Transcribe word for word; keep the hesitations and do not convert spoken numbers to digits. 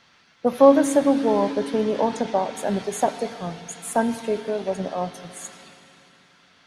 Before the civil war between the Autobots and the Decepticons, Sunstreaker was an artist.